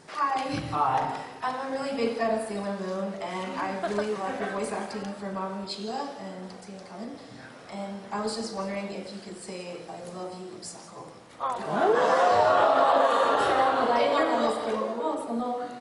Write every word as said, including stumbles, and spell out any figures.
Hi. Hi. I'm a really big fan of Sailor Moon, and I really love your voice acting for Mamoru Chiba and Tina Cullen. And I was just wondering if you could say, I love you, Usako. Oh.